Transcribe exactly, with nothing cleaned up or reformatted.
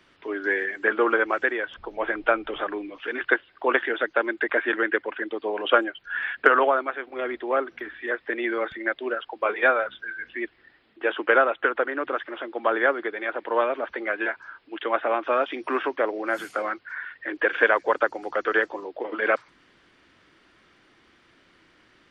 pues de, del doble de materias, como hacen tantos alumnos. En este colegio exactamente casi el veinte por ciento todos los años. Pero luego además es muy habitual que si has tenido asignaturas convalidadas, es decir, ya superadas, pero también otras que no se han convalidado y que tenías aprobadas, las tengas ya mucho más avanzadas, incluso que algunas estaban en tercera o cuarta convocatoria, con lo cual era